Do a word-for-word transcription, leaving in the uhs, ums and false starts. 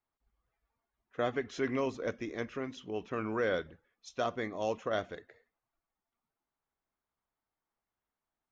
Traffic signals at the entrance will turn red, stopping all traffic.